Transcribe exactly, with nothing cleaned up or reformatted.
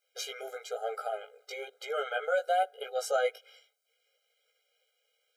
she moving to Hong Kong. Do you, do you remember that? It was like,